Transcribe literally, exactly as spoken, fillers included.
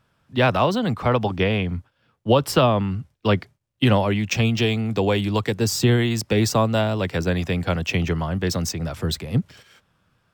Yeah, that was an incredible game. What's, um like, you know, are you changing the way you look at this series based on that? Like, has anything kind of changed your mind based on seeing that first game?